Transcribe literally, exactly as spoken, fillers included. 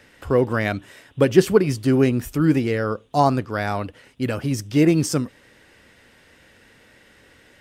program, but just what he's doing through the air, on the ground, you know, he's getting some